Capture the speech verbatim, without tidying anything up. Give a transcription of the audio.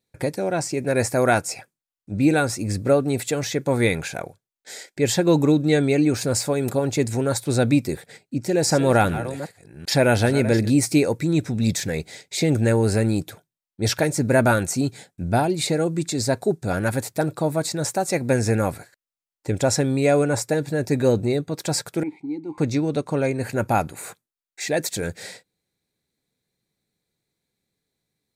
markety oraz jedna restauracja. Bilans ich zbrodni wciąż się powiększał. pierwszego grudnia mieli już na swoim koncie dwunastu zabitych i tyle samo rannych. Przerażenie belgijskiej opinii publicznej sięgnęło zenitu. Mieszkańcy Brabancji bali się robić zakupy, a nawet tankować na stacjach benzynowych. Tymczasem mijały następne tygodnie, podczas których nie dochodziło do kolejnych napadów. Śledczy